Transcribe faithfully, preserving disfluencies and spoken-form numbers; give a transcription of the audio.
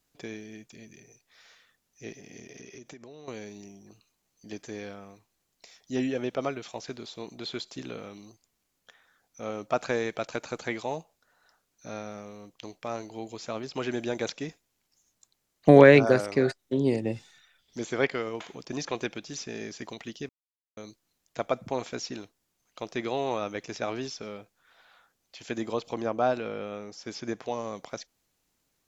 était, était- était- était bon. Et il, il était, euh, il y a eu- il y avait pas mal de Français de, son- de ce style, euh, euh, pas très, pas très très très grand, euh, donc pas un gros gros service. Moi j'aimais bien Gasquet, Ouais, euh, Gasquet aussi, elle est. mais c'est vrai qu'au au tennis quand t'es petit c'est c'est compliqué. Euh, T'as pas de point facile. Quand t'es grand avec les services, euh, tu fais des grosses premières balles, euh, c'est c'est des points presque.